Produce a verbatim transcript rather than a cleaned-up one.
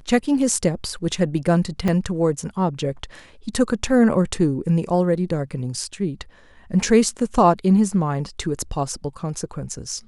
Checking his steps, which had begun to tend towards an object, he took a turn or two in the already darkening street, and traced the thought in his mind to its possible consequences.